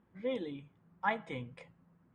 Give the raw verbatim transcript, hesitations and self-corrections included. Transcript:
Really, I think.